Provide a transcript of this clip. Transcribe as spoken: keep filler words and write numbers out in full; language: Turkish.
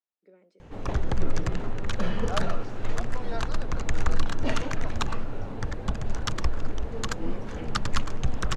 Güvenceli.